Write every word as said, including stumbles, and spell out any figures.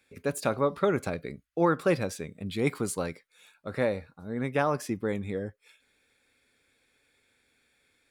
let's talk about prototyping or playtesting. And Jake was like, okay, I'm in a galaxy brain here.